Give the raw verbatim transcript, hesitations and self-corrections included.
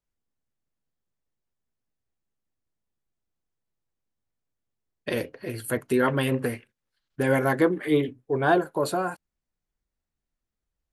Eh, efectivamente, de verdad que y una de las cosas